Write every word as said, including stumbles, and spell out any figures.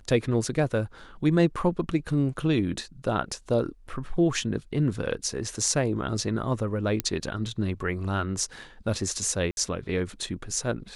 Taken altogether, we may probably conclude that the proportion of inverts is the same as in other related and neighbouring lands, that is to say, slightly over two percent.